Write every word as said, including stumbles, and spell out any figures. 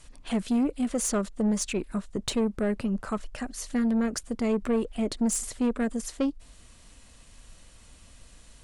Have you ever solved the mystery of the two broken coffee cups found amongst the debris at Missus Fairbrother's feet?